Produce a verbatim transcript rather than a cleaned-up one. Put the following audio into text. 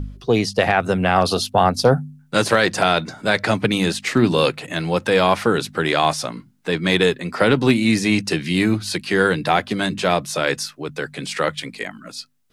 pleased to have them now as a sponsor. That's right, Todd. That company is TrueLook, and what they offer is pretty awesome. They've made it incredibly easy to view, secure, and document job sites with their construction cameras.